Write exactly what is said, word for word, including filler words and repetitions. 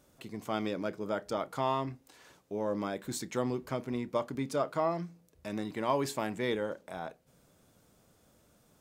You can find me at mike levesque dot com or my acoustic drum loop company, buckabeat dot com. And then you can always find Vader at